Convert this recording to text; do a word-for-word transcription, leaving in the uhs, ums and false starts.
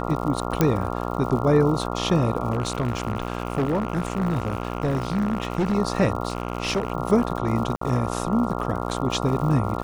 It was clear that the whales shared our astonishment, for one after another their huge, hideous heads shot vertically into the air through the cracks which they had made.